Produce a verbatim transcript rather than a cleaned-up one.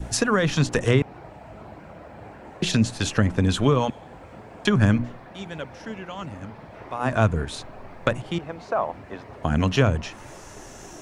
considerations to aid to strengthen his will to him, even obtruded on him by others. But he himself is the final judge.